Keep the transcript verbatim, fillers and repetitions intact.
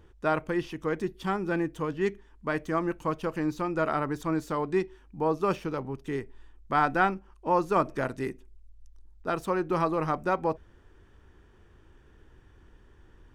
در پی شکایت چند زن تاجیک با اتهام قاچاق انسان در عربستان سعودی بازداشت شده بود که بعداً آزاد گردید. در سال دو هزار و هفده با